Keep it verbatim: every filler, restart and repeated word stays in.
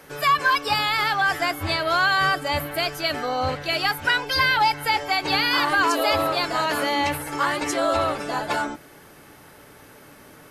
Це моє возесnie, возes, chcecie bułkę, ja spamglały, chcecie nie, возесnie, возes. Andziu, dadam.